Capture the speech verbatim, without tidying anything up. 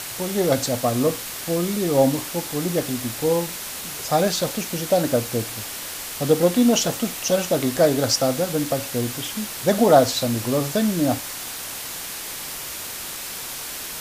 πολύ ατσαπαλό, πολύ όμορφο, πολύ διακριτικό. Θα αρέσει σε αυτούς που ζητάνε κάτι τέτοιο. Θα το προτείνω σε αυτούς που τους αρέσουν τα αγγλικά υγρά στάνταρ, δεν υπάρχει περίπτωση. Δεν κουράζει σαν μικρό, δεν είναι